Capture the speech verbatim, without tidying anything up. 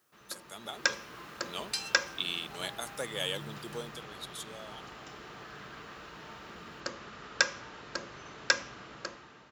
se están dando, ¿no? Y no es hasta que hay algún tipo de intervención ciudadana